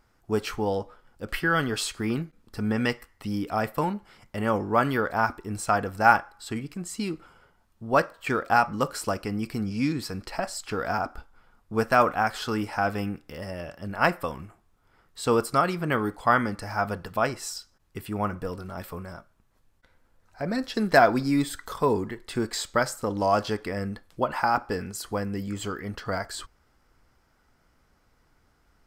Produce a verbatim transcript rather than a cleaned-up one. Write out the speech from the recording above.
which will appear on your screen to mimic the iPhone, and it'll run your app inside of that. So you can see what your app looks like, and you can use and test your app without actually having a, an iPhone. So it's not even a requirement to have a device if you want to build an iPhone app. I mentioned that we use code to express the logic and what happens when the user interacts.